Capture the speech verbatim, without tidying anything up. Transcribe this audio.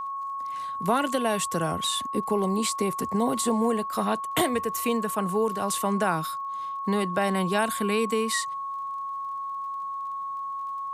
Waarde luisteraars, uw columnist heeft het nooit zo moeilijk gehad met het vinden van woorden als vandaag. Nu het bijna een jaar geleden is